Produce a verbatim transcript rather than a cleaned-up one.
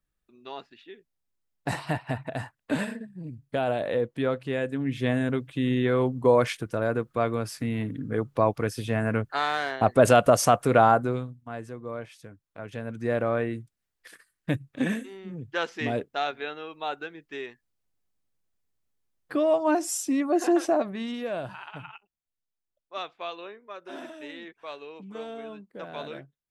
Não assisti? Cara, é pior que é de um gênero que eu gosto, tá ligado? Eu pago assim, meio pau pra esse gênero, Ah, apesar de estar saturado, mas eu gosto. É o gênero de herói. hum, já sei. Mas Tá vendo Madame T. como assim você sabia? Ah, falou em Madame T, falou Framboesa. Não, Não, falou em cara.